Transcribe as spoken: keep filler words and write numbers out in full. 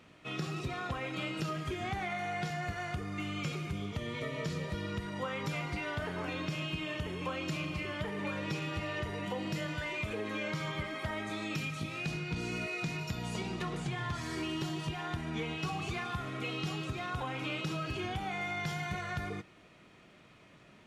怀念昨天的你，怀念着你，怀念着你，红着泪眼在记忆起，心中想你，眼中想你，怀念昨天。